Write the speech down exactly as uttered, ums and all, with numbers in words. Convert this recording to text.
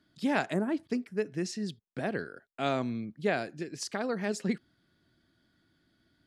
Yeah, and I think that this is better. Um, yeah, Skylar has like